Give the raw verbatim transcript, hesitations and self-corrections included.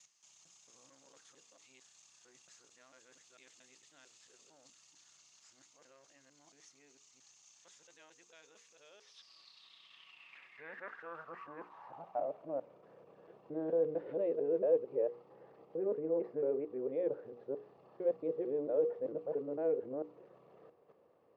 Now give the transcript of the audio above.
We